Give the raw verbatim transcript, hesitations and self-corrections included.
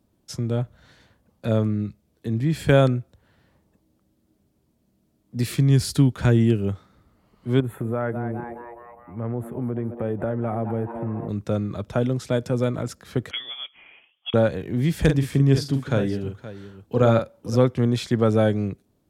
ähm, inwiefern definierst du Karriere? Würdest du sagen, man muss unbedingt bei Daimler arbeiten und dann Abteilungsleiter sein als für Karriere? Oder inwiefern definierst du Karriere? Oder sollten wir nicht lieber sagen,